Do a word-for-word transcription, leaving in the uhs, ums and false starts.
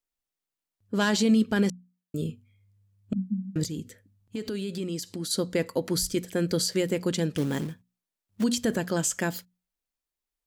Vážený pane s***ni, musím zemřít. Je to jediný způsob, jak opustit tento svět jako gentleman. Buďte tak laskav